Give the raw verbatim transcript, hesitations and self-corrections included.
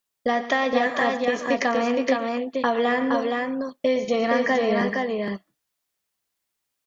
La talla, la talla artísticamente, artísticamente hablando, hablando, es de gran calidad. Gran calidad.